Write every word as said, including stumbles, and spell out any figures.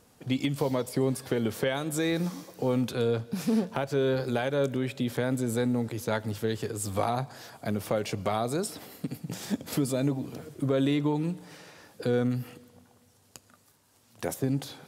die Informationsquelle Fernsehen und äh, hatte leider durch die Fernsehsendung, ich sage nicht welche es war, eine falsche Basis für seine Überlegungen. Ähm, das sind